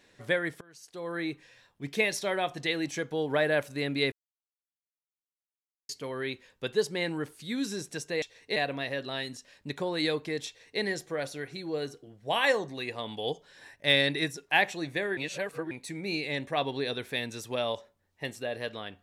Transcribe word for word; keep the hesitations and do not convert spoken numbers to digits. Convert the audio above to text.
Very first story. We can't start off the Daily Triple right after the N B A story, but this man refuses to stay out of my headlines. Nikola Jokic, in his presser, he was wildly humble, and it's actually very interesting to me and probably other fans as well, hence that headline.